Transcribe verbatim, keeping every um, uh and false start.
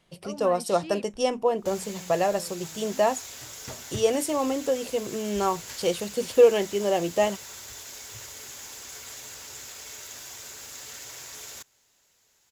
Oh escrito my hace bastante shit. tiempo, entonces las palabras son distintas. Y en ese momento dije, "Mm, no, che, yo este libro no entiendo la mitad de las